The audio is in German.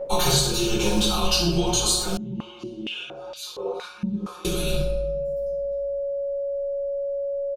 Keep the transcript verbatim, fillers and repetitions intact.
Orchesterdirigent Arthur Waters kann